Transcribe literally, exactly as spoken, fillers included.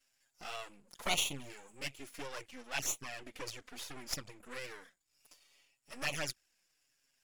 um, question you, make you feel like you're less than because you're pursuing something greater. And that has